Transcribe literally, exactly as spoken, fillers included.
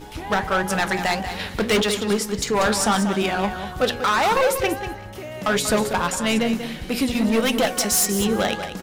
records and everything, but they just released the To Our Son video, which I always think are so fascinating because you really get to see like